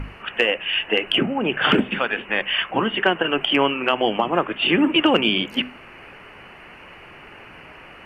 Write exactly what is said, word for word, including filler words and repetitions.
で今日に関してはですね、この時間帯の気温がもう間もなくじゅうにどに